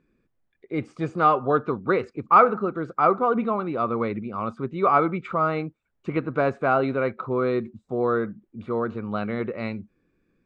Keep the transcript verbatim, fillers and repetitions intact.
it's just not worth the risk. If I were the Clippers, I would probably be going the other way, to be honest with you. I would be trying to get the best value that I could for George and Leonard and